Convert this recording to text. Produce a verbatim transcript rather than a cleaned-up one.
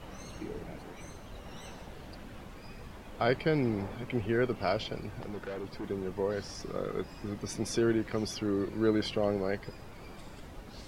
the organization. I can I can hear the passion and the gratitude in your voice. Uh, the, the sincerity comes through really strong, Mike.